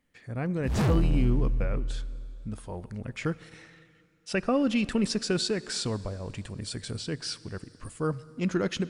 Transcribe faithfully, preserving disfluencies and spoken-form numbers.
and I'm going to tell you about, in the following lecture, Psychology twenty-six oh six, or Biology twenty-six oh six, whatever you prefer, Introduction to